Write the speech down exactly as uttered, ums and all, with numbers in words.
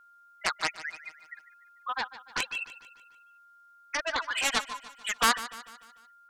ก็แบบไม่ดีได้ไปต่างประเทศอะเห็นปะ